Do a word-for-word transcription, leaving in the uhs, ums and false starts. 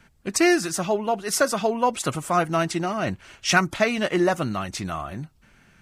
It is. It's a whole lob. It says a whole lobster for five ninety nine. Champagne at eleven ninety nine.